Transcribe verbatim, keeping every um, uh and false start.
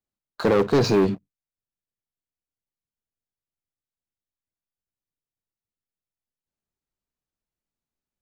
Creo que sí.